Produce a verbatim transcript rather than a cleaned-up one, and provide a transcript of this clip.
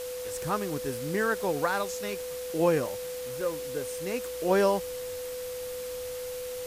is coming with his miracle rattlesnake oil. The, the snake oil